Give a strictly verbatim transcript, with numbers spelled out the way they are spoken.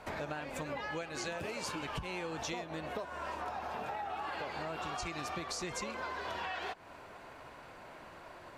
the man from Buenos Aires, from the Keio Gym in Argentina's big city.